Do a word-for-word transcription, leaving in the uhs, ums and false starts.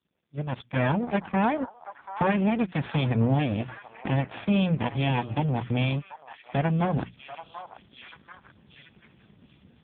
You must go, I cried, for I hated to see him leave, and it seemed that he had been with me but a moment.